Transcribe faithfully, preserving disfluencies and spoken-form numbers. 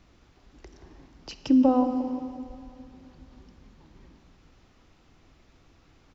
тикибау